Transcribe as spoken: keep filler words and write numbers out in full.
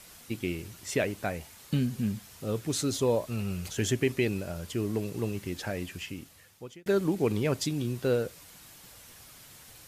给下一代，嗯嗯，而不是说嗯随随便便呃就弄弄一碟菜出去。我觉得如果你要经营的